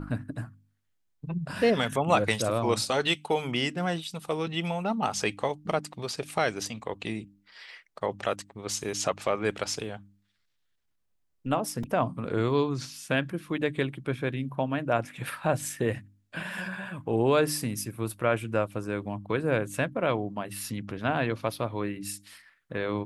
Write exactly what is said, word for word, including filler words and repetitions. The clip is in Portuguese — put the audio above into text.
É, mas vamos lá, que a gente Gostava falou muito. só de comida, mas a gente não falou de mão da massa. E qual o prato que você faz, assim, qual que, qual o prato que você sabe fazer pra ceia? Nossa, então, eu sempre fui daquele que preferia encomendar do que fazer. Ou assim, se fosse para ajudar a fazer alguma coisa, sempre era o mais simples, né? Eu faço arroz, eu